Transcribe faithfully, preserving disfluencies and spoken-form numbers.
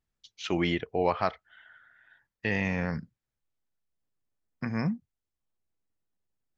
subir o bajar. Eh, Ujú.